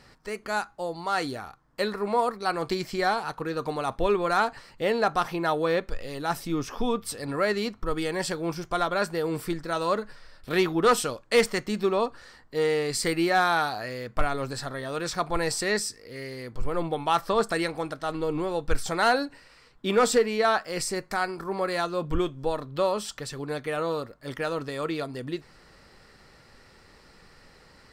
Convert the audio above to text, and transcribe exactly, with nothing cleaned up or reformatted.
Teka Omaya. El rumor, la noticia, ha corrido como la pólvora en la página web eh, Lazius Hoods en Reddit, proviene, según sus palabras, de un filtrador riguroso. Este título eh, sería eh, para los desarrolladores japoneses, eh, pues bueno, un bombazo. Estarían contratando nuevo personal y no sería ese tan rumoreado Bloodborne dos, que según el creador, el creador de Ori and the Blind